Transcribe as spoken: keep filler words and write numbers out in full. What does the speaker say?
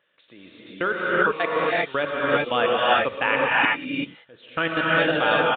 Search for X rest of life. The back as China